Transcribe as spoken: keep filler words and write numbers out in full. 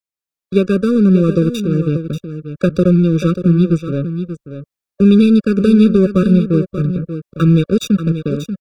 Я гадала на молодого человека, которого мне ужасно не везло. У меня никогда не было парня-бойфренда, а мне очень хотелось.